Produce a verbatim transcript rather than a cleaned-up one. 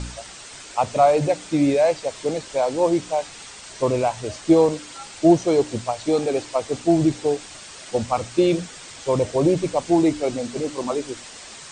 a través de actividades y acciones pedagógicas sobre la gestión, uso y ocupación del espacio público, compartir sobre política pública del entorno informal y social.